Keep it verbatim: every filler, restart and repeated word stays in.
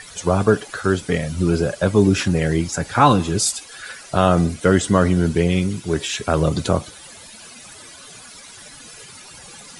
Robert Kurzban, who is an evolutionary psychologist, um, very smart human being, which I love to talk